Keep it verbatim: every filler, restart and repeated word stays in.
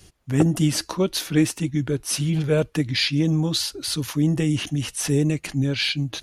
Wenn dies kurzfristig über Zielwerte geschehen muss, so finde ich mich zähneknirschend